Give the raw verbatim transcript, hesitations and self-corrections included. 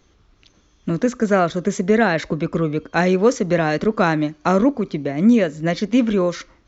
Ну ты сказала, что ты собираешь кубик Рубик, а его собирают руками, а рук у тебя нет, значит и врешь.